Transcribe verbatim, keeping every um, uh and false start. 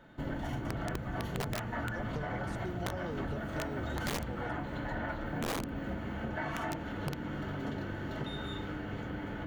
parce que moi, euh, d'après euh, les informations...